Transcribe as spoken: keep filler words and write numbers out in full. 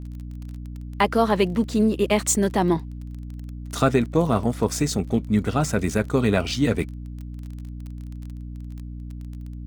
Accords avec Booking et Hertz notamment. Travelport a renforcé son contenu grâce à des accords élargis avec